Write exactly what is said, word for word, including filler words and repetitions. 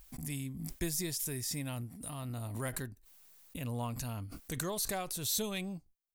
the busiest they've seen on, on uh, record in a long time. The Girl Scouts are suing